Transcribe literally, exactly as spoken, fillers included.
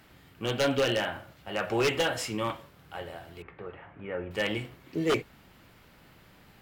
no tanto a la, a la poeta, sino a la lectora, Ida Vitale. Le